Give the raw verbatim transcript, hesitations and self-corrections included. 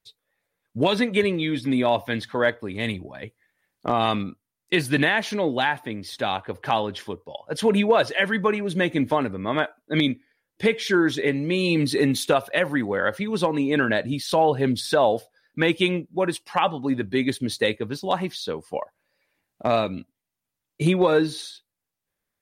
wasn't getting used in the offense correctly anyway, um, is the national laughingstock of college football. That's what he was. Everybody was making fun of him. I'm at, I mean, pictures and memes and stuff everywhere. If he was on the internet, he saw himself making what is probably the biggest mistake of his life so far. Um, he was